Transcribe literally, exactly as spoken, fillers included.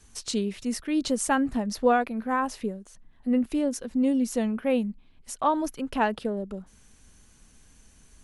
Mischief, these creatures sometimes work in grass fields and in fields of newly sown grain is almost incalculable.